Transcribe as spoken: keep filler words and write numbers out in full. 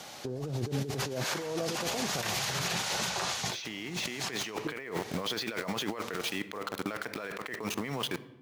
Supongo que se tiene que ser pro la ruta panza. Sí, sí, pues yo creo. No sé si la hagamos igual, pero sí, por acá es la, la arepa que consumimos.